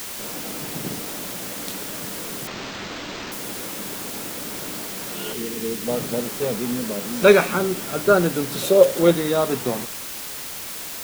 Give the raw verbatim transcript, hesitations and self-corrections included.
لقى حن عداني بانتصار ولي يا بدون